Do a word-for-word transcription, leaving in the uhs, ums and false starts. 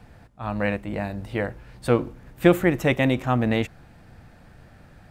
um, right at the end here. So feel free to take any combination.